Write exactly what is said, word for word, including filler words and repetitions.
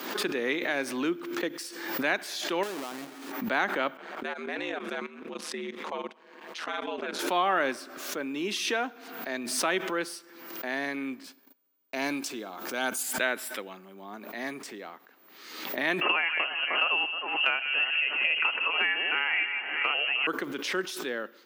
today as Luke picks that storyline back up, that many of them will see, quote, traveled as far as Phoenicia and Cyprus and Antioch. That's that's the one we want, Antioch. And work of the church there